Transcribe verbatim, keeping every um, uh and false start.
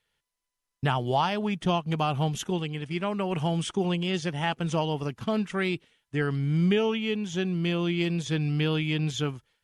Now, why are we talking about homeschooling? And if you don't know what homeschooling is, it happens all over the country. There are millions and millions and millions of